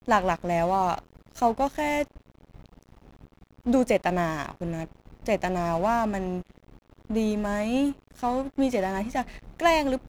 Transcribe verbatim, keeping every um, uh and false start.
หลักๆแล้วอ่ะเขาก็แค่ดูเจตนาคุณนัทเจตนาว่ามันดีไหมเขามีเจตนาที่จะแกล้งหรือ